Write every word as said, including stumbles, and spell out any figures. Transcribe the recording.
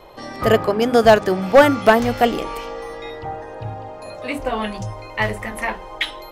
Te recomiendo darte un buen baño caliente. Listo, Bonnie. A descansar.